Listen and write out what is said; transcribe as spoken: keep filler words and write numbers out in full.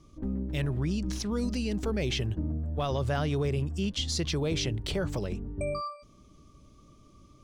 and read through the information while evaluating each situation carefully.